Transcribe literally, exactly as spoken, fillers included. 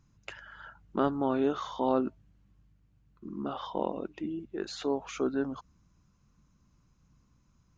من ماهی خال مخالی سرخ شده می خواهم.